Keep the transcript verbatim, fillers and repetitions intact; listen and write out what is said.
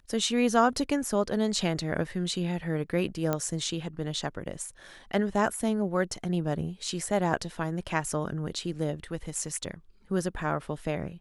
So she resolved to consult an enchanter of whom she had heard a great deal since she had been a shepherdess, and without saying a word to anybody, she set out to find the castle in which he lived with his sister, who was a powerful fairy.